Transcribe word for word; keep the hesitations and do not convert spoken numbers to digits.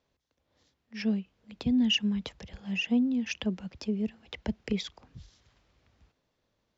джой где нажимать в приложении чтобы активировать подписку